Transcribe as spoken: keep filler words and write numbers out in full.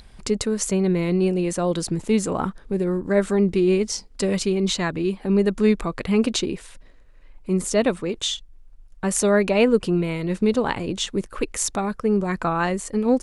to have seen a man nearly as old as Methuselah, with a reverend beard, dirty and shabby, and with a blue pocket handkerchief. Instead of which, I saw a gay-looking man of middle age with quick, sparkling black eyes and all